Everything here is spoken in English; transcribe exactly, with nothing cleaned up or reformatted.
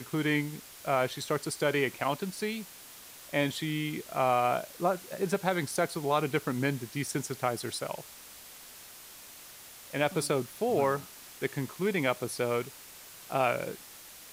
including uh, she starts to study accountancy, and she uh, ends up having sex with a lot of different men to desensitize herself. In episode four, the concluding episode, uh,